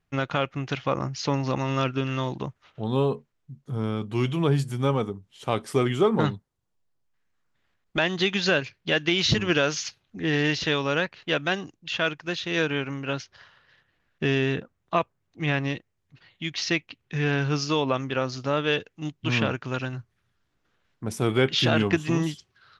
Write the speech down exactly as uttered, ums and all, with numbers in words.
Carpenter falan son zamanlarda ünlü oldu. Onu e, duydum da hiç dinlemedim. Şarkıları güzel mi Heh, onun? bence güzel. Ya değişir Hmm. biraz e, şey olarak. Ya ben şarkıda şey arıyorum biraz. E, up yani yüksek e, hızlı olan biraz daha ve mutlu Hmm. şarkılarını. Mesela rap dinliyor Şarkı dinley musunuz?